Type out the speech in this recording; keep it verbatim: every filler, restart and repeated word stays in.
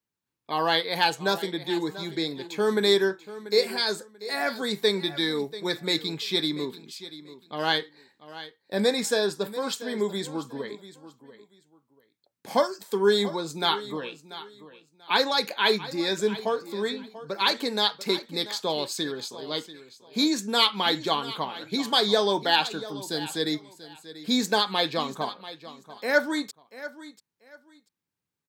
All right, it has nothing to do with you being the Terminator. It has everything to do with making shitty movies. All right? And then he says the first three movies were great. Part three was not great. I like ideas in part three, but I cannot take Nick Stahl seriously. Like, he's not my John Connor. He's my yellow bastard from Sin City. He's not my John Connor. Every, every, every